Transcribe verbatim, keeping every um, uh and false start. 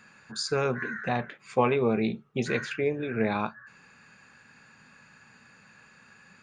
Observed that folivory is extremely rare.